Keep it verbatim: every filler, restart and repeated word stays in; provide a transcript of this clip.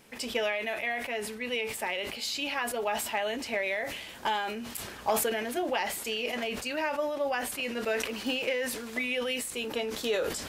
particular, I know Erica is really excited because she has a West Highland Terrier, um, also known as a Westie, and they do have a little Westie in the book, and he is really stinking cute.